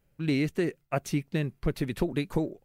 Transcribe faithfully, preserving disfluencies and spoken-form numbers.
læste artiklen på T V to punktum d k